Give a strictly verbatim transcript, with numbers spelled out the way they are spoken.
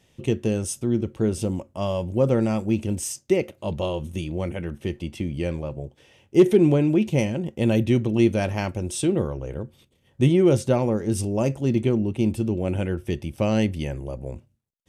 Look at this through the prism of whether or not we can stick above the one hundred fifty-two yen level. If and when we can, and I do believe that happens sooner or later, the U S dollar is likely to go looking to the one hundred fifty-five yen level.